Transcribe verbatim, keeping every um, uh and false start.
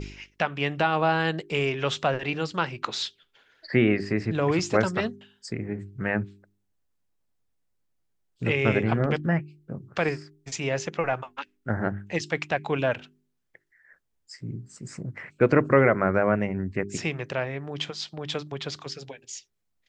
También daban eh, Los Padrinos Mágicos. Sí, sí, sí, ¿Lo por viste supuesto. también? Sí, sí, man. Los Eh, a mí me padrinos mágicos. parecía ese programa Ajá. espectacular. Sí, sí, sí. ¿Qué otro programa daban en Sí, Jetix? me trae muchos, muchos, muchas cosas buenas.